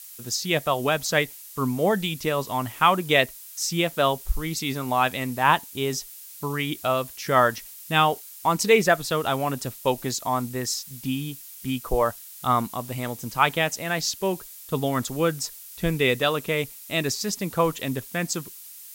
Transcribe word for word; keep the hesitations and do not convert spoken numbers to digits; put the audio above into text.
to the C F L website for more details on how to get C F L Preseason Live, and that is free of charge. Now, on today's episode, I wanted to focus on this D B core um, of the Hamilton Ticats, and I spoke to Lawrence Woods, Tunde Adeleke, and assistant coach and defensive